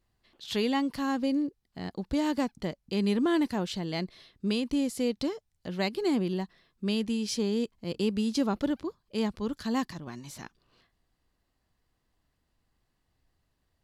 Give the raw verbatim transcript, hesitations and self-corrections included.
ශ්‍රී ලංකාවෙන් උපයාගත්ත ඒ නිර්මාණ කෞශල්‍යයන් මේ දේශයට රැගෙන ඇවිල්ලා මේ දේශයේ ඒ බීජ වපරපු ඒ අපූර්ව කලාකරුවන් නිසා.